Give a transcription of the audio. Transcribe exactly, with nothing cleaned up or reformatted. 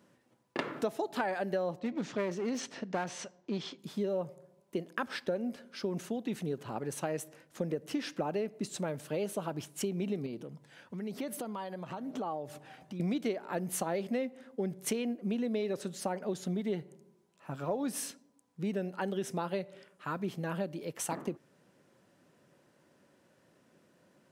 Der Vorteil an der Dübelfräse ist, dass ich hier den Abstand schon vordefiniert habe. Das heißt, von der Tischplatte bis zu meinem Fräser habe ich zehn Millimeter. Und wenn ich jetzt an meinem Handlauf die Mitte anzeichne und zehn Millimeter sozusagen aus der Mitte heraus wieder ein anderes mache, habe ich nachher die exakte